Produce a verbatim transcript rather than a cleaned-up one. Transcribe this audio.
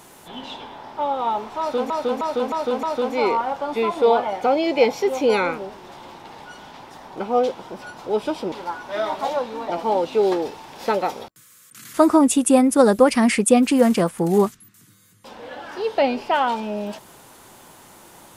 哦，书书书书书记就是说找你有点事情啊。然后我说什么？然后就上岗了。封控期间做了多长时间志愿者服务？基本上。